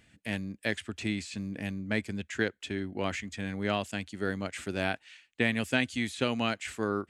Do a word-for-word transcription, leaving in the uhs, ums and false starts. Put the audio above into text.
and expertise and, and making the trip to Washington. And we all thank you very much for that. Daniel, thank you so much for